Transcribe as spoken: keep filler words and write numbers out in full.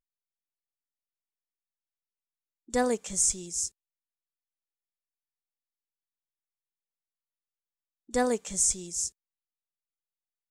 Delicacies. Delicacies.